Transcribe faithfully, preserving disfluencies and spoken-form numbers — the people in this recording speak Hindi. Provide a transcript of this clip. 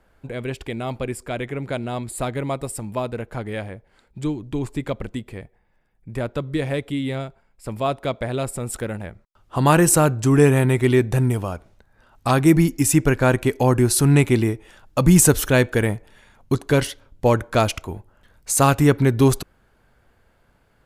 एवरेस्ट के नाम पर इस कार्यक्रम का नाम सागरमाता संवाद रखा गया है, जो दोस्ती का प्रतीक है। ध्यातव्य है कि यह संवाद का पहला संस्करण है। हमारे साथ जुड़े रहने के लिए धन्यवाद। आगे भी इसी प्रकार के ऑडियो सुनने के लिए अभी सब्सक्राइब करें उत्कर्ष पॉडकास्ट को। साथ ही अपने दोस्तों